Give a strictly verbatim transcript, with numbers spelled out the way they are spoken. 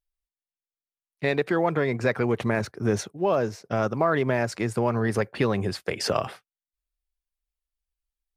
And if you're wondering exactly which mask this was, uh, the Marty mask is the one where he's like peeling his face off.